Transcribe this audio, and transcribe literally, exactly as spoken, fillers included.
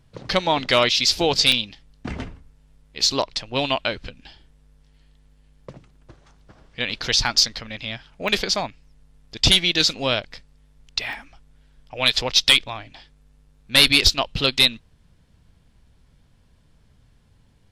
Come on, guys, she's fourteen. It's locked and will not open. We don't need Chris Hansen coming in here. I wonder if it's on. The T V doesn't work. Damn. I wanted to watch Dateline. Maybe it's not plugged in